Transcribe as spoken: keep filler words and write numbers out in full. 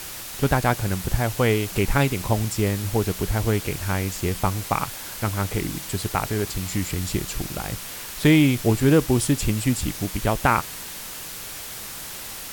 就大家可能不太会给他一点空间，或者不太会给他一些方法，让他可以就是把这个情绪宣泄出来。所以我觉得不是情绪起伏比较大，